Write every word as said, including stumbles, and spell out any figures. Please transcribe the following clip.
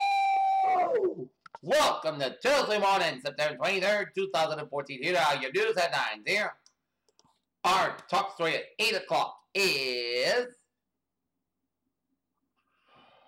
Welcome to Tuesday morning, September twenty-third, two thousand fourteen. Here are your news headlines. Here, our top story at eight o'clock is